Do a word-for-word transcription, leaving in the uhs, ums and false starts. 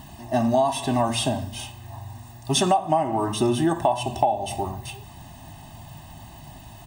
and lost in our sins. Those are not my words. Those are your Apostle Paul's words.